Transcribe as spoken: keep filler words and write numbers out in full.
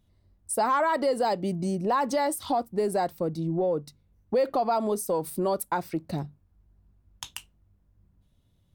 Sahara Desert be the largest hot desert for the world wey cover most of North Africa.